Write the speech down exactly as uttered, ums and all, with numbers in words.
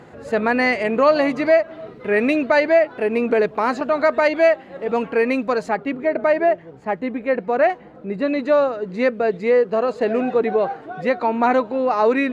से माने enrol होइजिबे training पाइबे ट्रेनिंग बेले पाँच सौ टंका पाइबे एवं ट्रेनिंग पर सर्टिफिकेट पाइबे सर्टिफिकेट पर निज निज जी जी धर सेलून करिवो जे कमार को आउरी